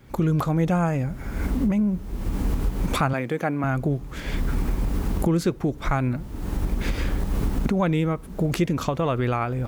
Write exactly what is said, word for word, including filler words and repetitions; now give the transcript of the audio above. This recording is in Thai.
กูลืมเขาไม่ได้อะแม่งผ่านอะไรด้วยกันมากูกูรู้สึกผูกพันอะทุกวันนี้แบบกูคิดถึงเขาตลอดเวลาเลย